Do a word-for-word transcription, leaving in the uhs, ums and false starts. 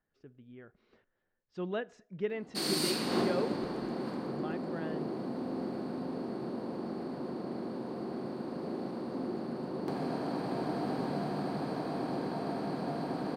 of the year. So let's get into today's show with my friend